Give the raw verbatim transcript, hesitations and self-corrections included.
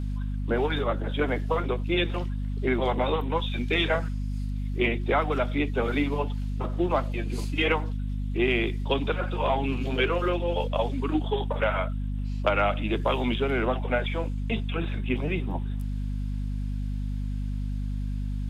me voy de vacaciones cuando quiero, el gobernador no se entera, este, hago la fiesta de olivos, vacuno a quien yo quiero, eh, contrato a un numerólogo, a un brujo para, para y le pago millones de Banco Nación. Esto es el kirchnerismo.